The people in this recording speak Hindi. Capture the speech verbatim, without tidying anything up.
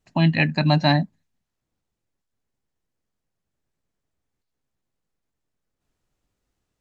पॉइंट ऐड करना चाहें।